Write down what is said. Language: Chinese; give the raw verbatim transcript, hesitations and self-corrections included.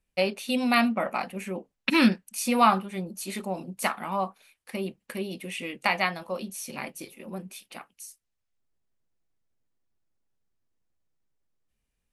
为 team member 吧，就是希望就是你及时跟我们讲，然后可以可以就是大家能够一起来解决问题这样子。